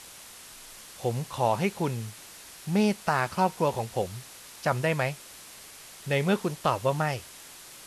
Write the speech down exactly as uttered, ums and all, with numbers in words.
ผมขอให้คุณเมตตาครอบครัวของผมจำได้ไหมในเมื่อคุณตอบว่าไม่